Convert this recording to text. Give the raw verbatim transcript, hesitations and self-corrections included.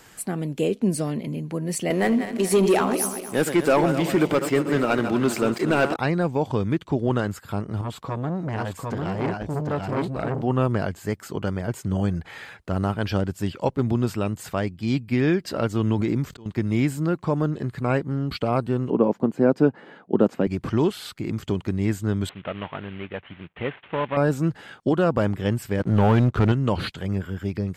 Maßnahmen gelten sollen in den Bundesländern. Wie sehen die aus? Es geht darum, wie viele Patienten in einem Bundesland innerhalb einer Woche mit Corona ins Krankenhaus kommen. Mehr als drei pro hunderttausend Einwohner, mehr als sechs oder mehr als neun. Danach entscheidet sich, ob im Bundesland zwei G gilt, also nur Geimpfte und Genesene kommen in Kneipen, Stadien oder auf Konzerte, oder zwei G plus, Geimpfte und Genesene müssen dann noch einen negativen Test vorweisen, oder beim Grenzwert neun können noch strengere Regeln